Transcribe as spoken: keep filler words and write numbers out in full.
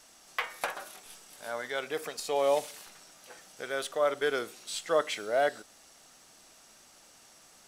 Now we got a different soil that has quite a bit of structure, aggregate.